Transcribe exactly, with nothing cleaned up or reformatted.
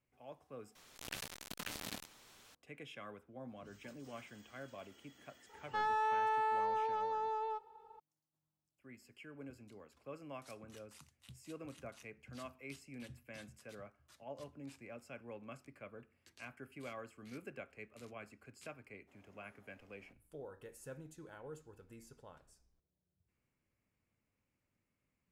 all clothes. Take a shower with warm water, gently wash your entire body, keep cuts covered with plastic while showering. Three. Secure windows and doors. Close and lock all windows, seal them with duct tape, turn off A C units, fans, et cetera. All openings to the outside world must be covered. After a few hours, remove the duct tape, otherwise you could suffocate due to lack of ventilation. Four. Get seventy-two hours worth of these supplies.